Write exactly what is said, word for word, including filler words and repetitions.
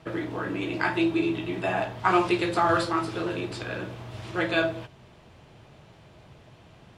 every board meeting. I think we need to do that. I don't think it's our responsibility to break up